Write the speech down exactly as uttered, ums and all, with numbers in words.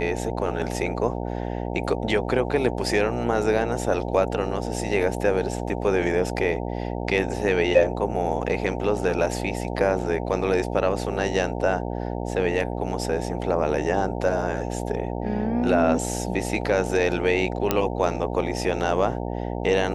S con el cinco. Y co- yo creo que le pusieron más ganas al cuatro. No sé si llegaste a ver ese tipo de videos que, que se veían como ejemplos de las físicas, de cuando le disparabas una llanta, se veía cómo se desinflaba la llanta, este, Mm, las físicas del vehículo cuando colisionaba eran